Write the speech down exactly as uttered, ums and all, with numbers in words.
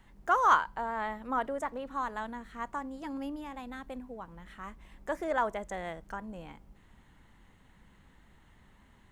ก็หมอดูจากรีพอร์ตแล้วนะคะตอนนี้ยังไม่มีอะไรน่าเป็นห่วงนะคะก็คือเราจะเจอก้อนเนื้อ